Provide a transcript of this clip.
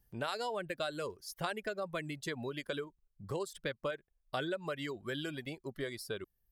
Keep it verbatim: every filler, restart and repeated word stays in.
నాగా వంటకాల్లో స్థానికంగా పండించే మూలికలు, ఘోస్ట్ పెప్పర్, అల్లం మరియు వెల్లుల్లిని ఉపయోగిస్తారు.